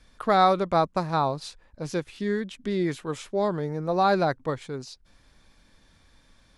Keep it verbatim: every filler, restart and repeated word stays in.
crowd about the house as if huge bees were swarming in the lilac bushes.